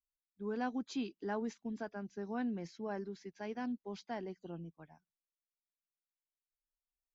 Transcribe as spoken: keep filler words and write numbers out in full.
Duela gutxi lau hizkuntzatan zegoen mezua heldu zitzaidan posta elektronikora.